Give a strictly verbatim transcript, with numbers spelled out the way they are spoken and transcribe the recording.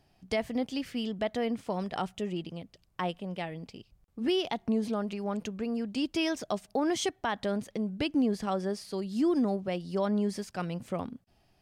definitely feel better informed after reading it, I can guarantee. We at News Laundry want to bring you details of ownership patterns in big news houses so you know where your news is coming from.